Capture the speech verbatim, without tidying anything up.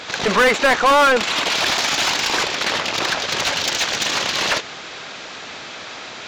Embrace that climb.